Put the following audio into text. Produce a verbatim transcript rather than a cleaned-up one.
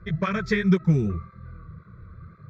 పరచేందుకు